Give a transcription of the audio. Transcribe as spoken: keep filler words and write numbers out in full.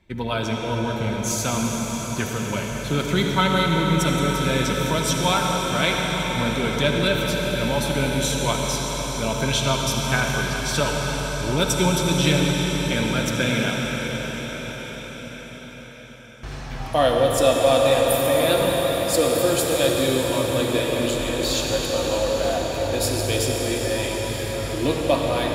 stabilizing or working in some different way. So the three primary movements I'm doing today is a front squat, right? I'm going to do a deadlift, and I'm also going to do squats. Then I'll finish it off with some calf raises. So let's go into the gym and let's bang it out. All right, what's up, uh, damn fam? So the first thing I do on leg day usually is stretch my lower back. And this is basically a look behind